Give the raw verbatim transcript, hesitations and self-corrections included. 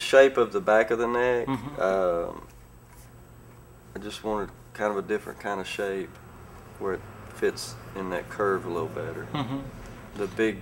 shape of the back of the neck. Mm-hmm. um, I just wanted kind of a different kind of shape where it fits in that curve a little better. Mm-hmm. The big